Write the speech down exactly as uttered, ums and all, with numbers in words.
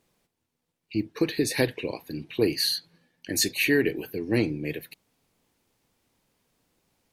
He put his headcloth in place and secured it with a ring made of